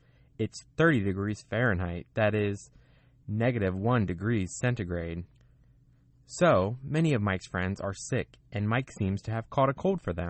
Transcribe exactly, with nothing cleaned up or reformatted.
it's thirty degrees Fahrenheit. That is negative one degrees centigrade. So, many of Mike's friends are sick, and Mike seems to have caught a cold for them.